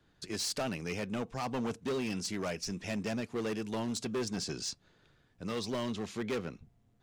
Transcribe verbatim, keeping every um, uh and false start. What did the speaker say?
is stunning. They had no problem with billions, he writes, in pandemic-related loans to businesses. And those loans were forgiven.